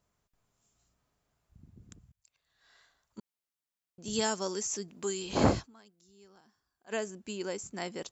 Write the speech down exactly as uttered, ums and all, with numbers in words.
дьяволы судьбы могила разбилась на вертеп